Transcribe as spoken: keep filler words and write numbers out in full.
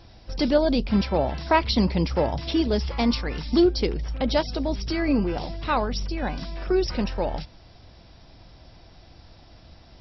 stability control, traction control, keyless entry, Bluetooth, adjustable steering wheel, power steering, cruise control.